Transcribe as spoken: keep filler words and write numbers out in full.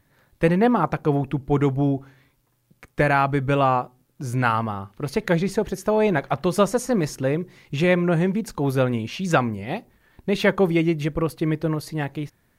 ten nemá takovou tu podobu, která by byla známá. Prostě každý si ho představuje jinak. A to zase si myslím, že je mnohem víc kouzelnější za mě, než jako vědět, že prostě mi to nosí nějaký